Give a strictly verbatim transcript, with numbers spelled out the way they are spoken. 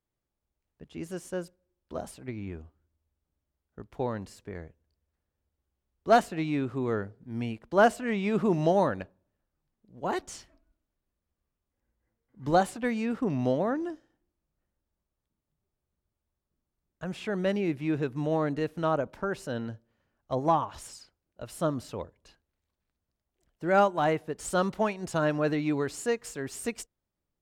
But Jesus says, blessed are you who are poor in spirit. Blessed are you who are meek. Blessed are you who mourn. What? Blessed are you who mourn? I'm sure many of you have mourned, if not a person, a loss of some sort. Throughout life, at some point in time, whether you were six or sixty,